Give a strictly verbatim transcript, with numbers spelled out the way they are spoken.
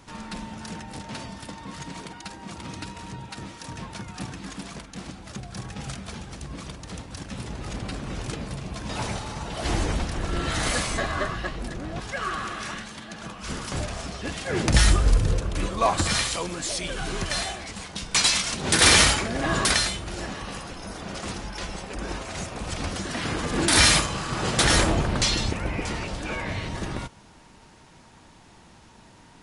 You lost sown the seed.